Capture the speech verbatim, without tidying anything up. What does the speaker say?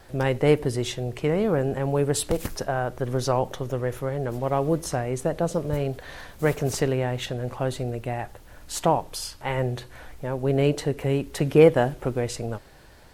made their position clear, and, and we respect uh, the result of the referendum. What I would say is that doesn't mean reconciliation and closing the gap stops, and you know, we need to keep together progressing them.